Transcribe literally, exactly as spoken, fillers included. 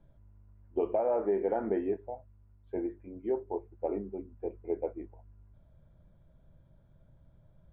Dotada de gran belleza, se distinguió por su talento interpretativo.